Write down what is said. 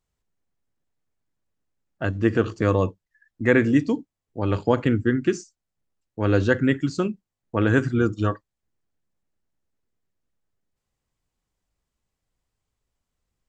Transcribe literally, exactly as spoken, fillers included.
اديك اختيارات: جاريد ليتو، ولا خواكين فينكس، ولا جاك نيكلسون، ولا هيث ليدجر.